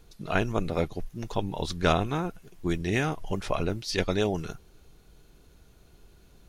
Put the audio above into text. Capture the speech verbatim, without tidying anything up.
Die meisten Einwanderergruppen kommen aus Ghana, Guinea und vor allem Sierra Leone.